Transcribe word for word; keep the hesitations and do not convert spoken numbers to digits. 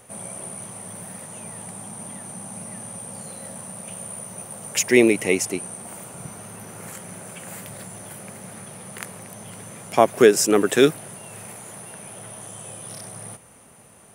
Extremely tasty. Pop quiz number two.